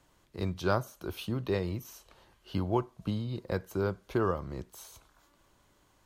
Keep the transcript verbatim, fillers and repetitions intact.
In just a few days he would be at the Pyramids.